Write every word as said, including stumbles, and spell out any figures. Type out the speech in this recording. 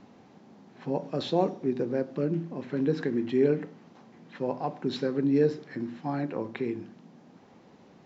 For assault with a weapon, offenders can be jailed for up to seven years and fined or caned.